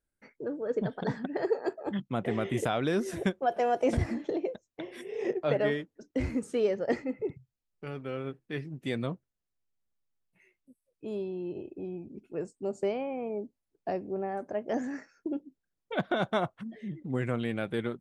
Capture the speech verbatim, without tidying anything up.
No puedo decir la palabra. ¿Matematizables? Matematizables. Pero Ok. sí, eso. No, no, entiendo. Y, y pues no sé, alguna otra cosa. Bueno, Lina, te, lo-